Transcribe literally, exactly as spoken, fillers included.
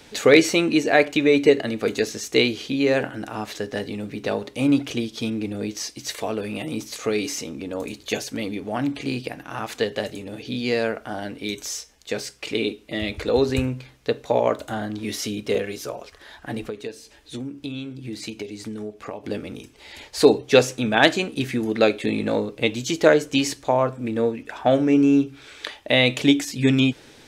tracing is activated, and if I just stay here, and after that, you know, without any clicking, you know, it's it's following and it's tracing, you know, it's just maybe one click, and after that, you know, here, and it's just click uh, closing the part, and you see the result. And if I just zoom in, you see there is no problem in it. So just imagine if you would like to, you know, uh, digitize this part, you know, how many uh, clicks you need.